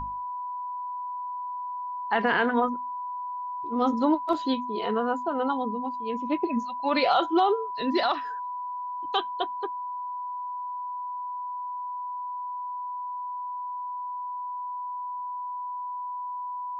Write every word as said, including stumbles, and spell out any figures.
انا انا مص- مصدومه فيكي، انا حاسه ان انا مصدومه فيكي، انت فكرك ذكوري اصلا. انت اه.